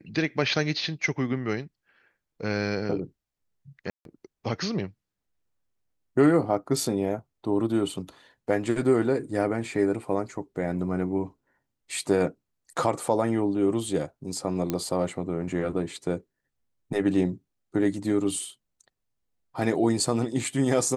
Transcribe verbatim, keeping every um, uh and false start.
Direkt başlangıç için çok uygun bir oyun. Ee, Tabii. Haksız mıyım? Yo yo haklısın ya. Doğru diyorsun. Bence de öyle. Ya ben şeyleri falan çok beğendim. Hani bu işte kart falan yolluyoruz ya insanlarla savaşmadan önce ya da işte ne bileyim böyle gidiyoruz. Hani o insanların iç dünyasına